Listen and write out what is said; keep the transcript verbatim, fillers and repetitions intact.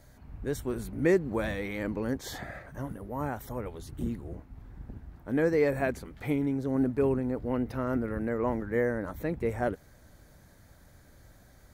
This was Midway Ambulance. I don't know why I thought it was Eagle. I know they had had some paintings on the building at one time that are no longer there, and I think they had